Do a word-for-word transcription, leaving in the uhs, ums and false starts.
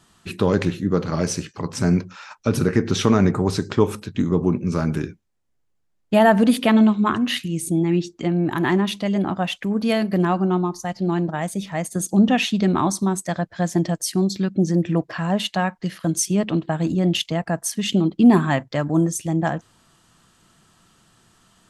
deutlich über dreißig Prozent. Also da gibt es schon eine große Kluft, die überwunden sein will. Ja, da würde ich gerne nochmal anschließen, nämlich ähm, an einer Stelle in eurer Studie, genau genommen auf Seite neununddreißig, heißt es, Unterschiede im Ausmaß der Repräsentationslücken sind lokal stark differenziert und variieren stärker zwischen und innerhalb der Bundesländer als